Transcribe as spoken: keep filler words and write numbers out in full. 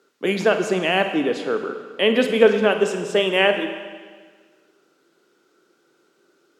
But he's not the same athlete as Herbert. And just because he's not this insane athlete,